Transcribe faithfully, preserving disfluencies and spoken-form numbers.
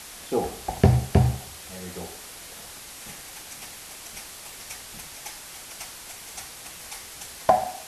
So, there we go.